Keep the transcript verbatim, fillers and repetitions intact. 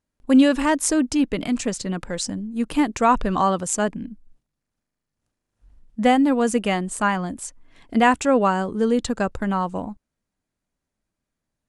When you have had so deep an interest in a person, you can't drop him all of a sudden. Then there was again silence, and after a while Lily took up her novel.